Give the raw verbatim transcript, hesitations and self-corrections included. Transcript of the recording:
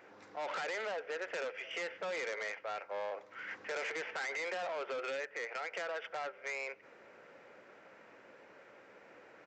آخرین وضعیت ترافیکی سایر محورها: ترافیک سنگین در آزادراه تهران کرج قزوین،